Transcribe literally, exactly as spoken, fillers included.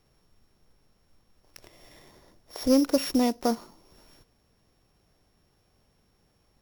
свинка шнепа